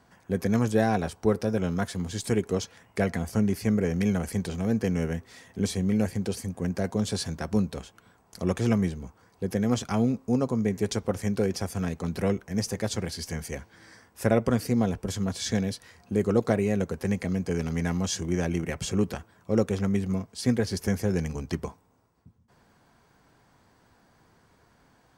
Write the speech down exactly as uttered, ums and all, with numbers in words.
Le tenemos ya a las puertas de los máximos históricos que alcanzó en diciembre de mil novecientos noventa y nueve en los seis mil novecientos cincuenta coma sesenta puntos. O lo que es lo mismo, le tenemos a un uno coma veintiocho por ciento de dicha zona de control, en este caso resistencia. Cerrar por encima en las próximas sesiones le colocaría en lo que técnicamente denominamos subida libre absoluta, o lo que es lo mismo, sin resistencias de ningún tipo.